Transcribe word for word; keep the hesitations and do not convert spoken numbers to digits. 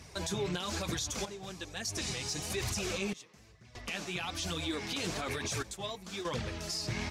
Tool now covers twenty-one domestic makes and fifteen Asian. Add the optional European coverage for twelve Euro makes.